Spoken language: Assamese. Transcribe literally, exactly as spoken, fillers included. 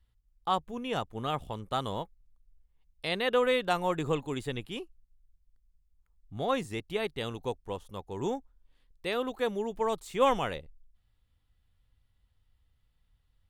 আপুনি আপোনাৰ সন্তানক এনেদৰেই ডাঙৰ-দীঘল কৰিছে নেকি? মই যেতিয়াই তেওঁলোকক প্ৰশ্ন কৰোঁ তেওঁলোকে মোৰ ওপৰত চিঞৰ মাৰে।